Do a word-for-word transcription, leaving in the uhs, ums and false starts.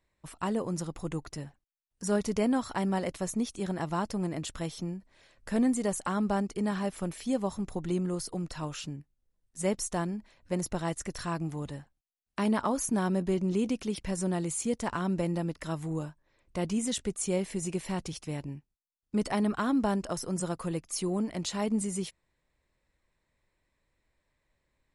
auf alle unsere Produkte. Sollte dennoch einmal etwas nicht Ihren Erwartungen entsprechen, können Sie das Armband innerhalb von vier Wochen problemlos umtauschen. Selbst dann, wenn es bereits getragen wurde. Eine Ausnahme bilden lediglich personalisierte Armbänder mit Gravur, da diese speziell für Sie gefertigt werden. Mit einem Armband aus unserer Kollektion entscheiden Sie sich